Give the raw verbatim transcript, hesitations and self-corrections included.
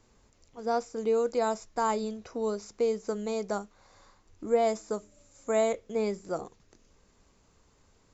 Thus Lydia's died into space made Rex frenzied.